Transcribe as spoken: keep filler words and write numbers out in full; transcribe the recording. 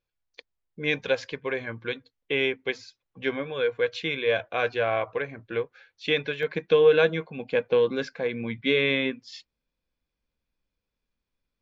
Mientras que, por ejemplo, en- eh, pues yo me mudé, fue a Chile, a- allá, por ejemplo, siento yo que todo el año como que a todos les caí muy bien.